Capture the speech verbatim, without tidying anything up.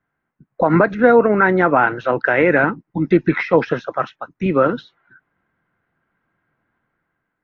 Quan vaig veure un any abans el que era, un típic xou sense perspectives